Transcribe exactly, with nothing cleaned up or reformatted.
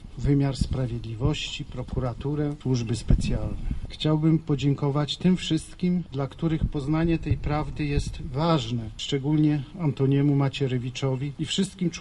wymiar sprawiedliwości, prokuraturę, służby specjalne. Chciałbym podziękować tym wszystkim, dla których poznanie tej prawdy jest ważne, szczególnie Antoniemu Macierewiczowi i wszystkim